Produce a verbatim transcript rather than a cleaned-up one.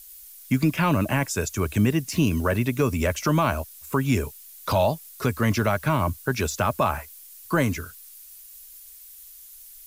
You can count on access to a committed team ready to go the extra mile for you. Call, click Grainger dot com, or just stop by. Grainger.